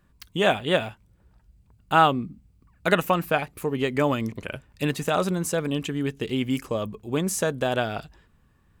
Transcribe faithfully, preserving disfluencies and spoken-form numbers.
Yeah, yeah. Um, I got a fun fact before we get going. Okay. In a two thousand seven interview with the A V Club, Wynn said that uh,